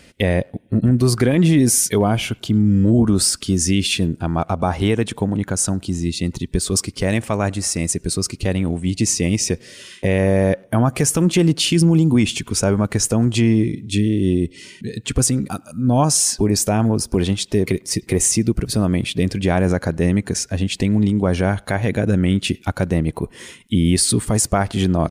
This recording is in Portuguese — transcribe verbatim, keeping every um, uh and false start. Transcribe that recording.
É, um dos grandes, eu acho que muros que existe, a, a barreira de comunicação que existe entre pessoas que querem falar de ciência e pessoas que querem ouvir de ciência é, é uma questão de elitismo linguístico, sabe? Uma questão de, de tipo assim, nós, por estarmos, por a gente ter crescido profissionalmente dentro de áreas acadêmicas, a gente tem um linguajar carregadamente acadêmico e isso faz parte de nós.